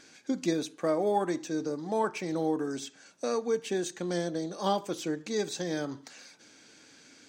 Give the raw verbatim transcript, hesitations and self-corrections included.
who gives priority to the marching orders uh, which his commanding officer gives him.